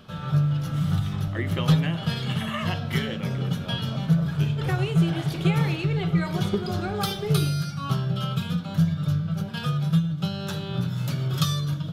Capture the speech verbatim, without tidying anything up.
Are you filming that? Good, I'm good. Look how easy it is to carry, even if you're almost a little girl like me.